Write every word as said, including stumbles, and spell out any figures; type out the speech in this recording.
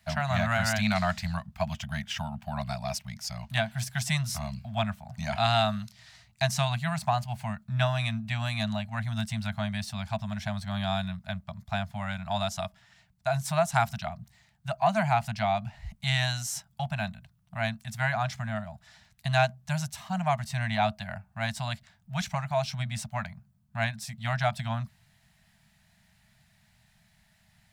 And, Charlotte, yeah, right, Christine right. on our team published a great short report on that last week. So yeah, Christine's um, wonderful. Yeah. Um, and so like you're responsible for knowing and doing and like working with the teams at Coinbase to like help them understand what's going on and, and plan for it and all that stuff. That, so that's half the job. The other half the job is open-ended, right? It's very entrepreneurial in that there's a ton of opportunity out there, right? So like which protocol should we be supporting, right? It's your job to go and